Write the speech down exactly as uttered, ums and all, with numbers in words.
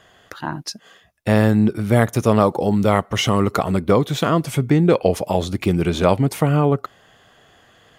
praten. En werkt het dan ook om daar persoonlijke anekdotes aan te verbinden? Of als de kinderen zelf met verhalen...